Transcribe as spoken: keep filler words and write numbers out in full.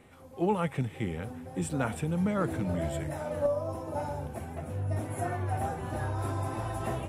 All I can hear is Latin American music.